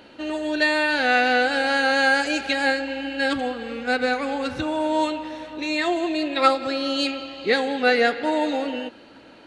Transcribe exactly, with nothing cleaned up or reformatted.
أولئك أنهم مبعوثون ليوم عظيم يوم يقوم